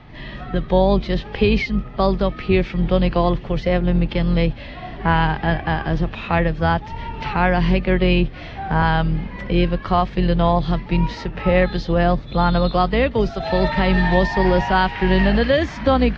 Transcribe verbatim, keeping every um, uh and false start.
The ball just patient build up here from Donegal. Of course, Evelyn McGinley uh, uh, as a part of that. Tara Hegarty, um, Ava Caulfield and all have been superb as well. Lana McLeod. There goes the full time whistle this afternoon, and it is Donegal.